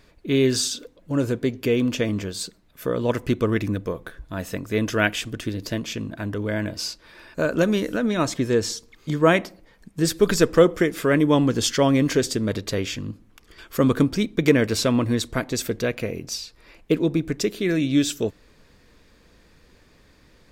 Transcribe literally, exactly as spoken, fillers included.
is one of the big game changers for a lot of people reading the book, I think, the interaction between attention and awareness. Uh, let me let me ask you this. You write, this book is appropriate for anyone with a strong interest in meditation. From a complete beginner to someone who has practiced for decades, it will be particularly useful.